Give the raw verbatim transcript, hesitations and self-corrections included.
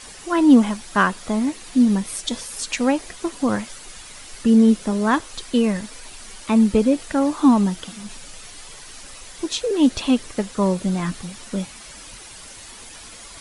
When you have got there, you must just strike the horse beneath the left ear and bid it go home again. But you may take the golden apple with you.